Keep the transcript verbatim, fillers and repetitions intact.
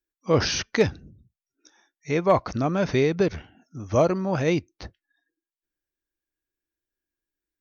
Ørske. Jeg vakna med feber, varm og heit.